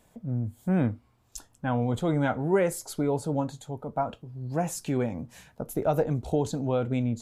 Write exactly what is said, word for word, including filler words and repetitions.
Mm-hmm. Now, when we're talking about risks, we also want to talk about rescuing. That's the other important word we need